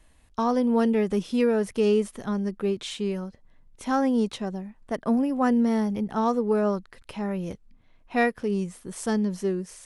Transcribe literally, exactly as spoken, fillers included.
All in wonder the heroes gazed on the great shield, telling each other that only one man in all the world could carry it, Heracles, the son of Zeus.